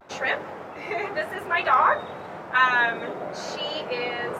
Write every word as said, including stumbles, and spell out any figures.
Shrimp. This is my dog. Um, she is